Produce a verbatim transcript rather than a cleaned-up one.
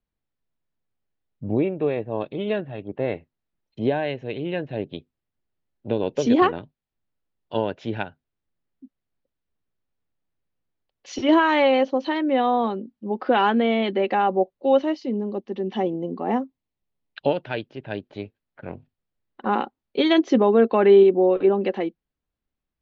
무인도에서 일 년 살기 대 지하에서 일 년 살기. 넌 어떤 게 더 지하? 나아? 어, 지하. 지하에서 살면 뭐 그 안에 내가 먹고 살 수 있는 것들은 다 있는 거야? 어, 다 있지, 다 있지. 그럼. 아, 일 년치 먹을 거리 뭐 이런 게 다 있,